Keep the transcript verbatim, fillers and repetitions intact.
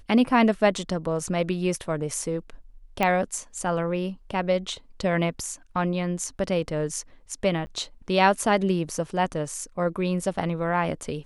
Any kind of vegetables may be used for this soup. Carrots, celery, cabbage, turnips, onions, potatoes, spinach, the outside leaves of lettuce or greens of any variety.